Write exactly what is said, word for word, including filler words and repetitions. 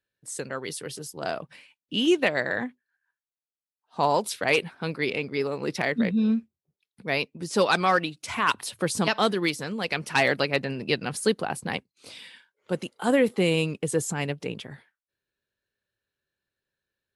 send our resources low. Either halt, right? Hungry, angry, lonely, tired, right? Mm-hmm. Right. So I'm already tapped for some yep. other reason. Like I'm tired, like I didn't get enough sleep last night. But the other thing is a sign of danger.